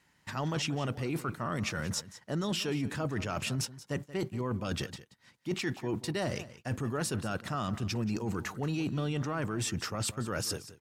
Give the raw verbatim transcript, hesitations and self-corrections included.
how much you want to pay for car insurance, and they'll show you coverage options that fit your budget. Get your quote today at Progressive dot com to join the over twenty-eight million drivers who trust Progressive.